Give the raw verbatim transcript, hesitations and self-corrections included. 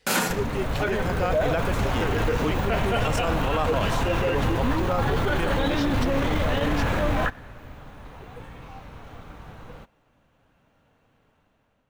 ঘিরে থাকা এলাকাটিকে ঐক্যপুর হাসান বলা হয় এবং ভক্তরা ভক্তদের প্রবেশের জন্য